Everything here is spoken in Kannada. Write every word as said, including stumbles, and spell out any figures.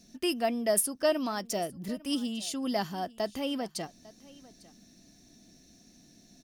ಅತಿಗಂಡ ಸುಕರ್ಮಾ ಚ ಧೃತಿಃ ಶೂಲಃ ತಥೈವ ಚ